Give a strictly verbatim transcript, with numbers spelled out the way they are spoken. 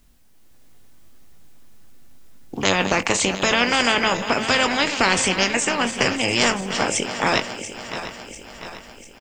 De verdad que sí, pero no, no, no, pa- pero muy fácil, en ese momento de mi vida muy fácil. A ver.